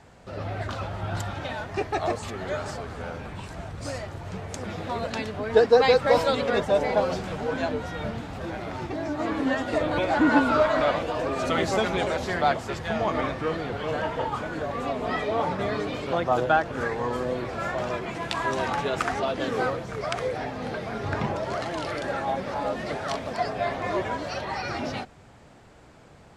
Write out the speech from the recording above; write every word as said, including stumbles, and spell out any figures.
I was thinking that's so bad. Call it my divorce. That, that, my that, personal divorce. So he sent me a message back. Says, "Come on, man, throw me a ball." Like the back door where we're always we're like just inside that door.